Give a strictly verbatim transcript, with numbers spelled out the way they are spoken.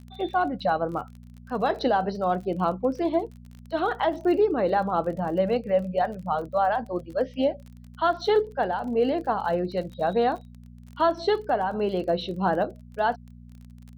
के साथ ऋचा वर्मा। खबर जिला बिजनौर के धामपुर से है, जहां एसपीडी महिला महाविद्यालय में गृह विज्ञान विभाग द्वारा दो दिवसीय हस्तशिल्प कला मेले का आयोजन किया गया। हस्तशिल्प कला मेले का शुभारंभ